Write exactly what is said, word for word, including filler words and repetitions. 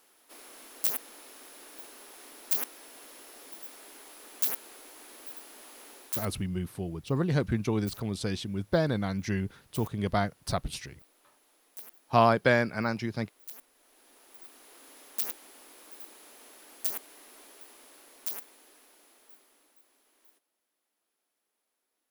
as we move forward. So I really hope you enjoy this conversation with Ben and Andrew talking about Tapestry. Hi, Ben and Andrew. Thank you.